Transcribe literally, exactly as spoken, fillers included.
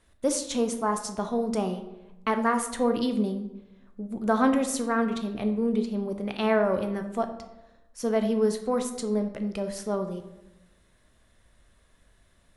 This chase lasted the whole day. At last, toward evening, the hunters surrounded him and wounded him with an arrow in the foot, so that he was forced to limp and go slowly.